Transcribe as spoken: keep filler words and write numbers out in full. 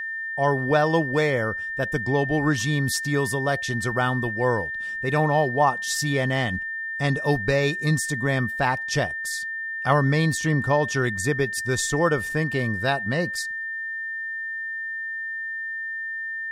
are well aware that the global regime steals elections around the world. They don't all watch C N N and obey Instagram fact checks. Our mainstream culture exhibits the sort of thinking that makes